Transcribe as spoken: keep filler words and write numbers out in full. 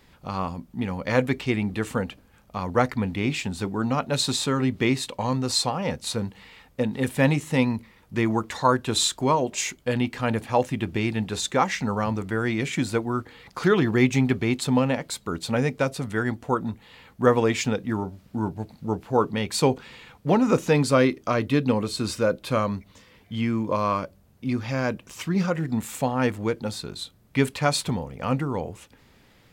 uh, you know, advocating different uh, recommendations that were not necessarily based on the science. And, and if anything, they worked hard to squelch any kind of healthy debate and discussion around the very issues that were clearly raging debates among experts. And I think that's a very important revelation that your re- report makes. So one of the things I, I did notice is that um, you uh, you had three hundred five witnesses give testimony under oath